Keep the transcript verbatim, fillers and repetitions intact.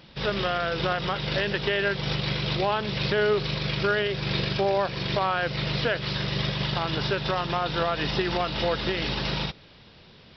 As I indicated, one, two, three, four, five, six on the Citroen Maserati C one fourteen.